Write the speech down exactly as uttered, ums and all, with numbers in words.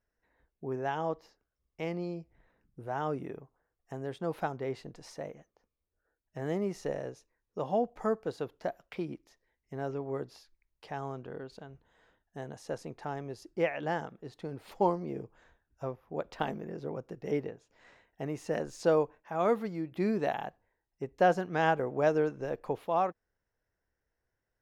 without any value, and there's no foundation to say it. And then he says, the whole purpose of ta'qeet, in other words, calendars and, and assessing time, is i'lam, is to inform you of what time it is or what the date is. And he says, so however you do that, it doesn't matter whether the kuffar